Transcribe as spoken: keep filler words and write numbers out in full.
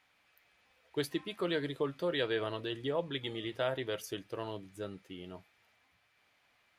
Questi piccoli agricoltori avevano degli obblighi militari verso il trono bizantino.